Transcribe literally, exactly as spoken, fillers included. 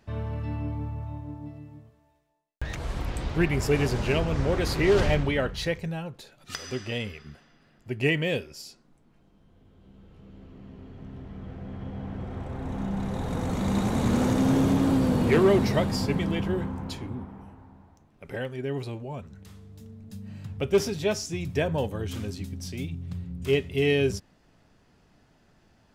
Greetings, ladies and gentlemen, Mortis here, and we are checking out another game. The game is Euro Truck Simulator two. Apparently there was a one. But this is just the demo version, as you can see. It is